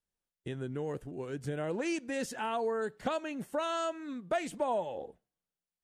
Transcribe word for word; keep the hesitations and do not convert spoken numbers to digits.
in the Northwoods. And our lead this hour coming from baseball.